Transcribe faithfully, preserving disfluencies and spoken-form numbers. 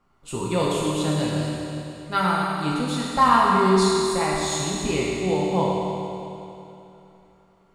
左右出生的人，那也就是大约是在十点过后。